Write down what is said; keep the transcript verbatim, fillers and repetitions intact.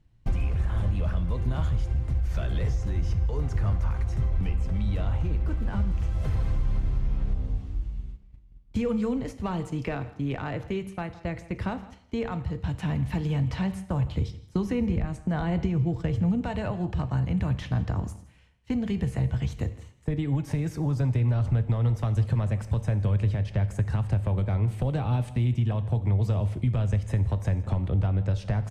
Die Radio Hamburg Nachrichten. Verlässlich und kompakt. Mit Mia Hehn. Guten Abend. Die Union ist Wahlsieger. Die AfD zweitstärkste Kraft. Die Ampelparteien verlieren teils deutlich. So sehen die ersten A R D-Hochrechnungen bei der Europawahl in Deutschland aus. Finn Riebesell berichtet. C D U, C S U sind demnach mit neunundzwanzig Komma sechs Prozent deutlich als stärkste Kraft hervorgegangen. Vor der AfD, die laut Prognose auf über sechzehn Prozent kommt und damit das stärkste